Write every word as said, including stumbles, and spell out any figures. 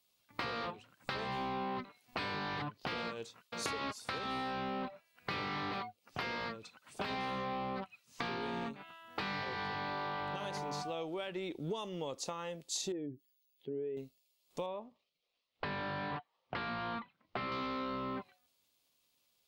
third, sixth, fifth, third, fifth, three, open. Nice and slow, ready, one more time, two, three, four.